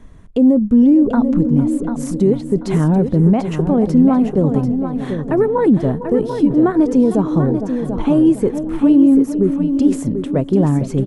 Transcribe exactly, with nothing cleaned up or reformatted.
In the blue upwardness stood the tower of the Metropolitan Life Building, a reminder that humanity as a whole pays its premiums with decent regularity.